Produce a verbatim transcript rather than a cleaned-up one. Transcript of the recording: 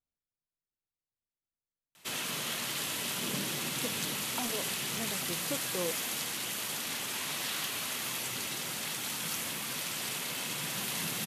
あの、なんだっけ、ちょっと、